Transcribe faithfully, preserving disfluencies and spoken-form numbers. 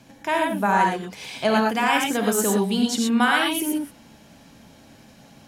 Carvalho. Ela traz para você, ouvinte, mais informações